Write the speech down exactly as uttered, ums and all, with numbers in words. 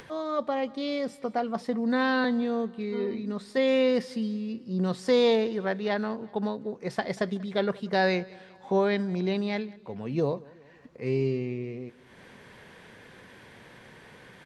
No, ¿para qué? Total va a ser un año, que, y no sé, si, y no sé, y en realidad no, como esa, esa típica lógica de joven millennial como yo, eh,